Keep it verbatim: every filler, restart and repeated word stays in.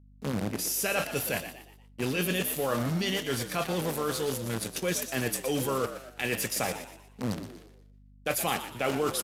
You set up the thing. You live in it for a minute, there's a couple of reversals, and there's a twist, and it's over, and it's exciting. That's fine. That works